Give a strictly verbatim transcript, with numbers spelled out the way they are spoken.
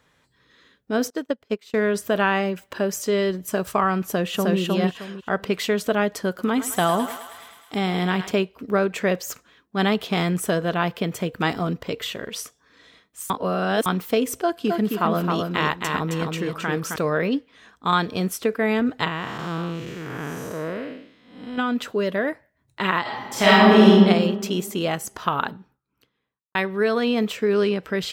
Most of the pictures that I've posted so far on social, social media, media are pictures that I took myself, and I take road trips when I can so that I can take my own pictures. So on Facebook, you can you follow, can follow me, me at, at Tell Me a True, true Crime, crime Story. On Instagram, at, and on Twitter, at Tell Me a T C S Pod. I really and truly appreciate